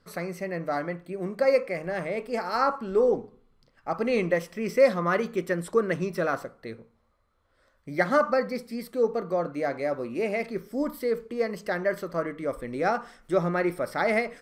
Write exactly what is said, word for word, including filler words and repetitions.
Science and environment की, उनका ये कहना है कि आप लोग अपनी इंडस्ट्री से हमारी किचन्स को नहीं चला सकते हो। यहां पर जिस चीज के ऊपर गौर दिया गया वो ये है कि food safety and standards authority of India जो हमारी फसाए है